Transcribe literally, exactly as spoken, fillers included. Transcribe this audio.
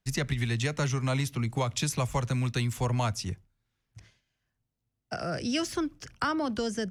poziția privilegiată a jurnalistului cu acces la foarte multă informație? Eu sunt, am o doză